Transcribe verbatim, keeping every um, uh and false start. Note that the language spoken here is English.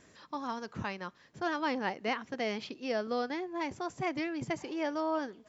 oh I want to cry now so like what if like then after that then she eat alone then like so sad during recess you eat alone